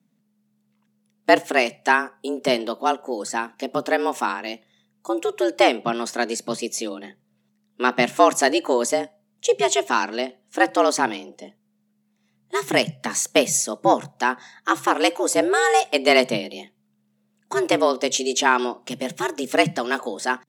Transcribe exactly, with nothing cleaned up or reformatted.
Per fretta intendo qualcosa che potremmo fare con tutto il tempo a nostra disposizione, ma per forza di cose ci piace farle frettolosamente. La fretta spesso porta a far le cose male e deleterie. Quante volte ci diciamo che per far di fretta una cosa